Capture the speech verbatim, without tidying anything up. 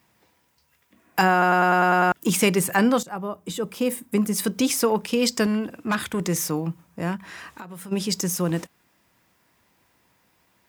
Äh, ich sehe das anders, aber ist okay, wenn das für dich so okay ist, dann mach du das so. Ja? Aber für mich ist das so nicht.